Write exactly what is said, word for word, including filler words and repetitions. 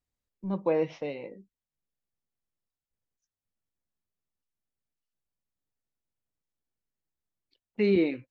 No puede ser. Sí,